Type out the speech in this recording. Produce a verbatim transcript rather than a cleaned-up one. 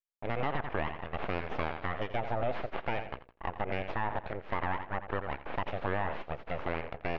And another threat in the same chamber, he gives a lucid statement of the nature of the Confederate Republic, such as Ross was designed to be.